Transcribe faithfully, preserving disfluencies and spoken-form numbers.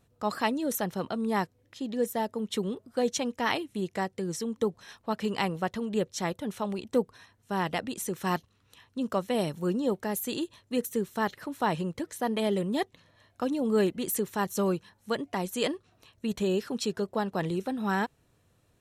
Có khá nhiều sản phẩm âm nhạc khi đưa ra công chúng gây tranh cãi vì ca từ dung tục hoặc hình ảnh và thông điệp trái thuần phong mỹ tục và đã bị xử phạt. Nhưng có vẻ với nhiều ca sĩ, việc xử phạt không phải hình thức răn đe lớn nhất. Có nhiều người bị xử phạt rồi vẫn tái diễn. Vì thế không chỉ cơ quan quản lý văn hóa